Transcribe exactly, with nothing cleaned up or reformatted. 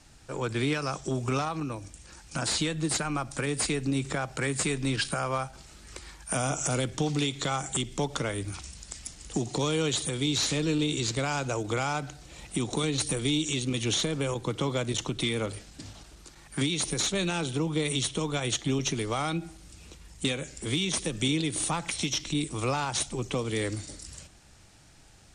odvijala uglavnom na sjednicama predsjednika, predsjedništava republika i pokrajina, u kojoj ste vi selili iz grada u grad i u kojoj ste vi između sebe oko toga diskutirali. Vi ste sve nas druge iz toga isključili van, jer vi ste bili faktički vlast u to vrijeme.